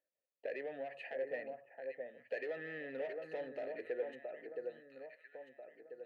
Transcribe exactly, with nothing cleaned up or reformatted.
تقريبا ما رحتش حاجه تاني. تقريبا رحت طنطا قبل كده.